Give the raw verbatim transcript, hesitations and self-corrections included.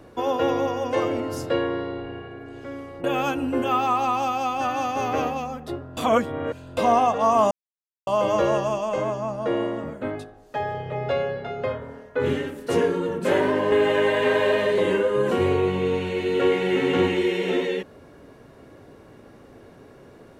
Not heart, heart. If today you hear